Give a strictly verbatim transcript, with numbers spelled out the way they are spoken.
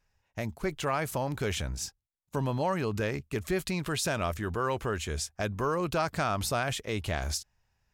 and quick-dry foam cushions. For Memorial Day, get fifteen percent off your Burrow purchase at burrow.com slash ACAST.